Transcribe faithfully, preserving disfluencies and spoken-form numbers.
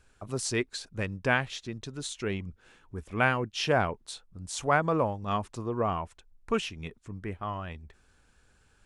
The six then dashed into the stream with loud shouts and swam along after the raft, pushing it from behind.